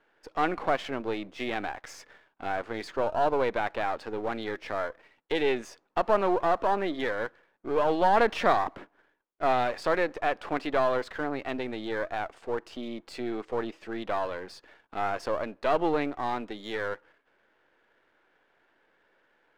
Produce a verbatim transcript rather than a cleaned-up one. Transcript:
It's unquestionably G M X. Uh, if we scroll all the way back out to the one-year chart, it is up on the up on the year. A lot of chop. Uh, started at twenty dollars, currently ending the year at forty-two, forty-three dollars. Uh, so a doubling on the year.